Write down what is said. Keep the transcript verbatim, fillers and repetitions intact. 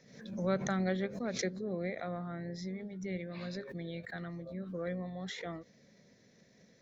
rwatangaje ko hateguwe abahanzi b'imideli bamaze kumenyekana mu gihugu barimo Motion